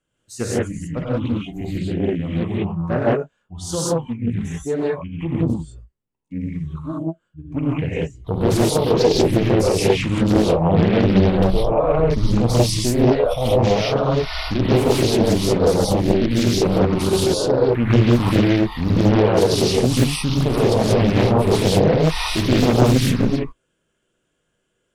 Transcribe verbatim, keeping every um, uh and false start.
Você participa também do Conselho Voluntário, o Centre Universitaire de Toulouse, et du coup, de Budapest. Donc, le centre de sécurisation Toulouse en éliminatoire, qui consistait à prendre en charge les professionnels de la santé publique et médico-sociale, publics privés, liés à la société publique, représentant les grands professionnels et des grandes difficultés.